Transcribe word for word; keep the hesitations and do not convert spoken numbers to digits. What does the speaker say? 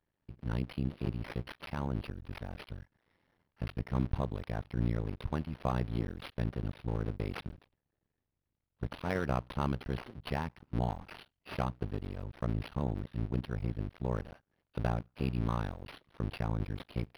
nineteen eighty-six Challenger disaster, has become public after nearly twenty-five years spent in a Florida basement. Retired optometrist Jack Moss shot the video from his home in Winter Haven, Florida, about eighty miles from Challenger's Cape